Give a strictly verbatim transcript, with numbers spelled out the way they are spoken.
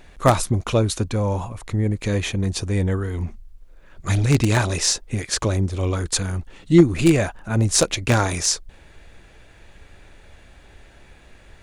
Craftsman closed the door of communication into the inner room. "My Lady Alice," he exclaimed in a low tone, "you here, and in such a guise!"